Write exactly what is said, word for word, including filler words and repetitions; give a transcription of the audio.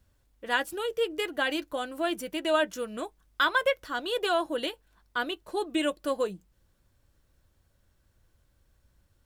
রাজনৈতিকদের গাড়ির কনভয় যেতে দেওয়ার জন্য আমাদের থামিয়ে দেওয়া হলে আমি খুব বিরক্ত হই।